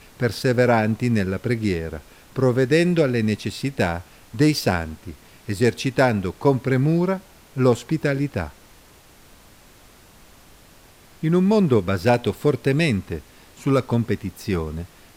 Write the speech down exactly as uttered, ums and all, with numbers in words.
perseveranti nella preghiera, provvedendo alle necessità dei santi, esercitando con premura l'ospitalità. In un mondo basato fortemente sulla competizione,